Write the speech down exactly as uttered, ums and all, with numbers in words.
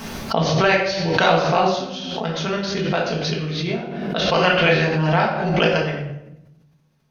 Els plecs bucals falsos, quan són extirpats amb cirurgia, es poden regenerar completament.